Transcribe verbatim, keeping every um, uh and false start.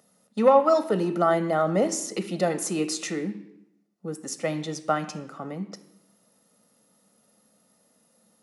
"You are willfully blind now, miss, if you don't see it's true," was the stranger's biting comment.